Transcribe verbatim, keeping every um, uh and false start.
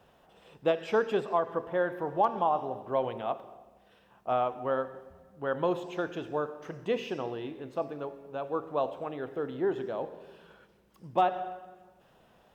That churches are prepared for one model of growing up, uh, where where most churches work traditionally in something that, that worked well twenty or thirty years ago. But